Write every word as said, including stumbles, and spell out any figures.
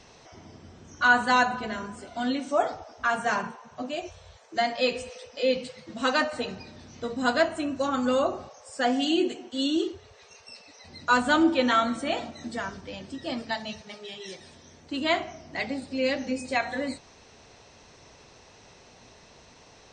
आजाद के नाम से, only for Azad. Okay, then eight Bhagat Singh, तो भगत सिंह को हम लोग शहीद ई आजम के नाम से जानते हैं। ठीक है, इनका निकनेम यही है। ठीक है, that is clear, this chapter is